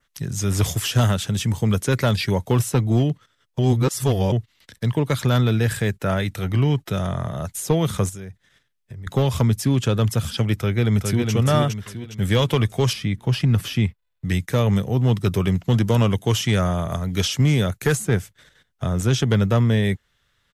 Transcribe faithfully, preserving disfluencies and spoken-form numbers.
זה, זה חופשה שאנשים יכולים לצאת לאנשים, הכל סגור, רוג סבורו, אין כל כך לאן ללכת, ההתרגלות, הצורך הזה, מכורח המציאות שאדם צריך עכשיו להתרגל למציאות שונה, מביאה אותו לקושי, קושי נפשי, בעיקר מאוד מאוד גדול. אם אתמול דיברנו על הקושי הגשמי, הכסף, זה שבן אדם